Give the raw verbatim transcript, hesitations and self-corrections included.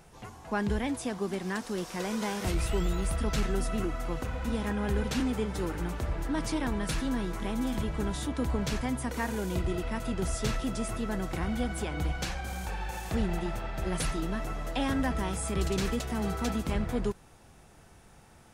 Quando Renzi ha governato e Calenda era il suo ministro per lo sviluppo, gli erano all'ordine del giorno, ma c'era una stima e il premier riconosciuto competenza Carlo nei delicati dossier che gestivano grandi aziende. Quindi, la stima è andata a essere benedetta un po' di tempo dopo.